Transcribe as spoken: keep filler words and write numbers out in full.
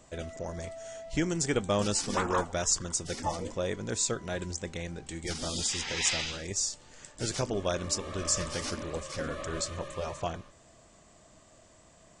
item for me. Humans get a bonus when they wear vestments of the Conclave, and there's certain items in the game that do give bonuses based on race. There's a couple of items that will do the same thing for dwarf characters, and hopefully I'll find